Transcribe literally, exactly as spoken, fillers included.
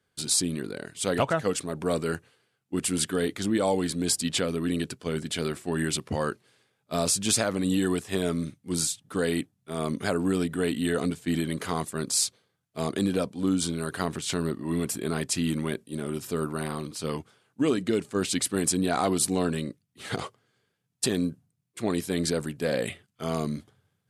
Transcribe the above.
was a senior there. So I got okay. to coach my brother, which was great because we always missed each other. We didn't get to play with each other four years apart. Uh, so just having a year with him was great. Um, had a really great year, undefeated in conference. Um, ended up losing in our conference tournament, but we went to the N I T and went, you know, to the third round. So really good first experience. And, yeah, I was learning, you know, ten, twenty things every day. Um,